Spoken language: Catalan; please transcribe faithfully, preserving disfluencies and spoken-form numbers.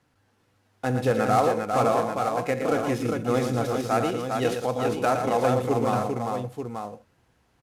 En general, però, aquest requisit no és necessari i es pot portar roba informal.